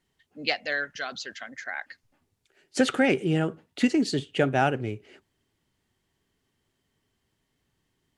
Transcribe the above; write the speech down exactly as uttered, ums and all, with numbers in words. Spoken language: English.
and get their job search on track. So that's great. You know, two things that jump out at me.